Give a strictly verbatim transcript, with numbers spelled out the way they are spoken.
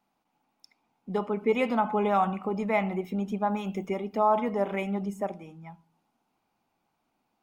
Dopo il periodo napoleonico divenne definitivamente territorio del Regno di Sardegna.